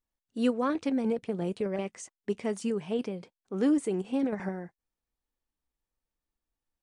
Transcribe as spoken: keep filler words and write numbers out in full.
You want to manipulate your ex because you hated losing him or her.